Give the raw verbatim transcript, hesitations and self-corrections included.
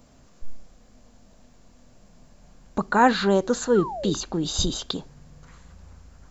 покажи эту свою письку и сиськи